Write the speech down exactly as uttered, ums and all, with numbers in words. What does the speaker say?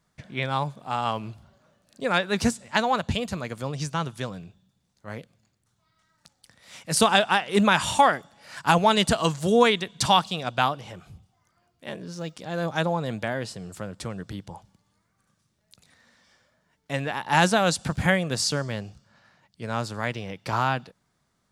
you know? Um, you know, because I don't want to paint him like a villain. He's not a villain, right? And so I, I in my heart, I wanted to avoid talking about him. And it's like, I don't, I don't want to embarrass him in front of two hundred people. And as I was preparing the sermon, you know, I was writing it, God